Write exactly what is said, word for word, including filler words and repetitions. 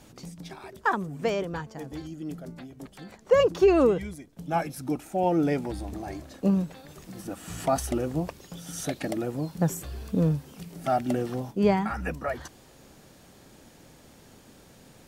discharge. I'm very much happy. And even you can be able to, Thank you. to use it. Now it's got four levels of light. Mm. It's the first level, second level, yes. mm. third level, yeah. and the bright.